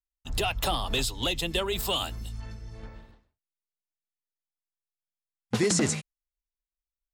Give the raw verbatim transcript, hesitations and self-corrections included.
.com is legendary fun. This is